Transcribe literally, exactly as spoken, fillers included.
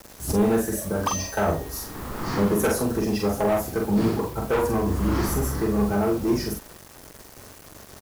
sem a necessidade de caos. Então, esse assunto que a gente vai falar fica comigo até o final do vídeo. Se inscreva no canal e deixe